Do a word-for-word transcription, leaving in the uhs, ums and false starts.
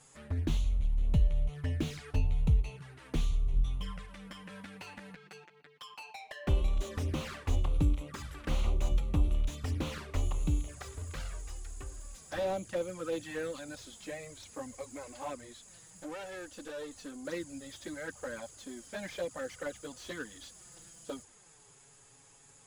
Hey, I'm Kevin with A G L, and this is James from Oak Mountain Hobbies, and we're here today to maiden these two aircraft to finish up our scratch build series. So